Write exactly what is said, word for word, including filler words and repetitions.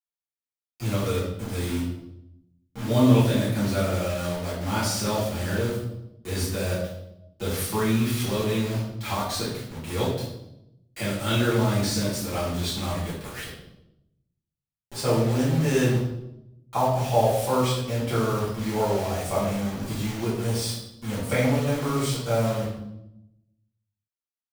you know, the the one little thing that comes out of uh, like my self-narrative is that the free-floating toxic guilt and underlying sense that I'm just not a good person. So when did alcohol first enter your life? I mean, did you witness, you know, family members um,